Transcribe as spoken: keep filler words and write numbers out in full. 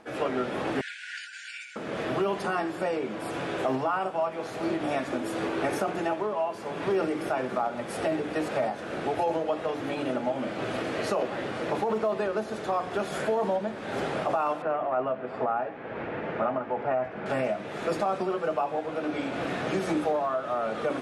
Your, your real-time fades, a lot of audio suite enhancements, and something that we're also really excited about, an extended dispatch. We'll go over what those mean in a moment. So, before we go there, let's just talk just for a moment about, uh, oh, I love this slide, but I'm going to go past, bam. Let's talk a little bit about what we're going to be using for our uh, demonstration.